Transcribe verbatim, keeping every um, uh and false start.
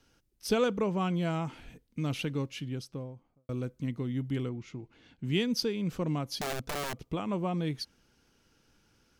celebrowania naszego trzydziestoletniego jubileuszu. Więcej informacji na temat planowanych